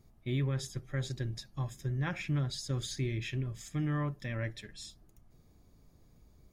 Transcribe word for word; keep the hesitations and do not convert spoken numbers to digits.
He was the president of the National Association of Funeral Directors.